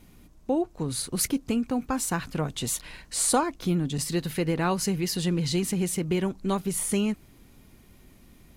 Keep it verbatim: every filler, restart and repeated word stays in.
Poucos os que tentam passar trotes. Só aqui no Distrito Federal, os serviços de emergência receberam novecentos